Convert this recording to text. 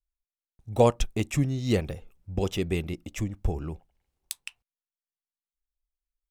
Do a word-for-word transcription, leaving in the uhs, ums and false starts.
Got e chuny yiende, boche bende e chuny polo.